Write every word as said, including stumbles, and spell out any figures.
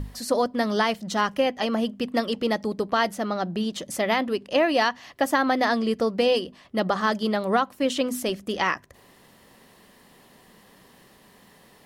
Susuot ng life jacket ay mahigpit ng ipinatutupad sa mga beach sa Randwick area kasama na ang Little Bay na bahagi ng Rock Fishing Safety Act.